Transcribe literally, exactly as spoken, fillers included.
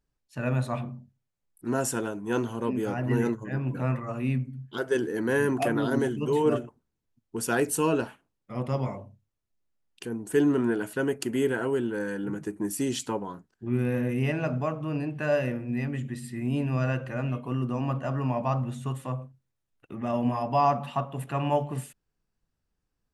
سلام يا صاحبي. مثلا يا نهار فيلم ابيض، ما يا عادل نهار إمام ابيض. كان رهيب. عادل امام كان اتعمل عامل دور، بالصدفة. وسعيد صالح. اه طبعا. كان فيلم من الافلام الكبيره قوي اللي اللي ما تتنسيش طبعا. ويبين لك برضو ان انت ان هي مش بالسنين ولا الكلام ده كله، ده هما اتقابلوا مع بعض بالصدفة. بقوا مع بعض، حطوا في كام موقف